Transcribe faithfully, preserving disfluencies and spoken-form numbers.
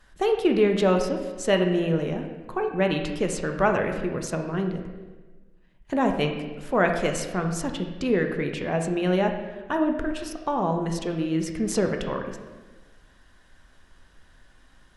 "Thank you, dear Joseph," said Amelia, quite ready to kiss her brother if he were so minded. And I think, for a kiss from such a dear creature as Amelia, I would purchase all Mister Lee's conservatories.